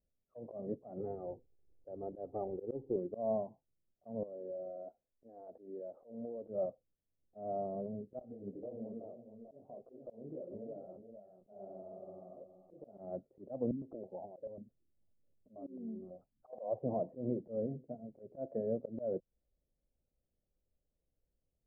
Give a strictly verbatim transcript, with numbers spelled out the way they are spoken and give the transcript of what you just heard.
không còn cái khoản nào để mà đề phòng cái lúc rủi ro, xong rồi uh, nhà thì uh, không mua được, uh, gia đình thì không muốn là họ cứ sống kiểu như là như là uh, uh, chỉ đáp ứng nhu cầu của họ thôi, mà uh, sau đó thì họ chưa nghĩ tới các cái các cái vấn đề